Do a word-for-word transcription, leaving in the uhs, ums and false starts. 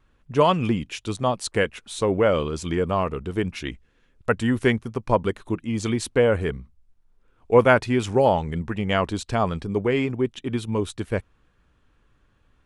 John Leech does not sketch so well as Leonardo da Vinci, but do you think that the public could easily spare him, or that he is wrong in bringing out his talent in the way in which it is most effective?